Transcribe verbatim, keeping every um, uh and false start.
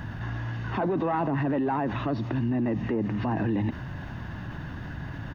I would rather have a live husband than a dead violin.